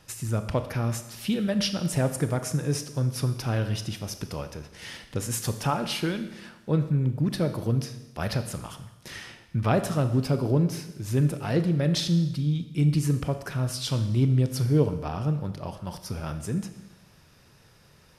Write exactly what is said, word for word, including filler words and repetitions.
dass dieser Podcast vielen Menschen ans Herz gewachsen ist und zum Teil richtig was bedeutet. Das ist total schön und ein guter Grund, weiterzumachen. Ein weiterer guter Grund sind all die Menschen, die in diesem Podcast schon neben mir zu hören waren und auch noch zu hören sind.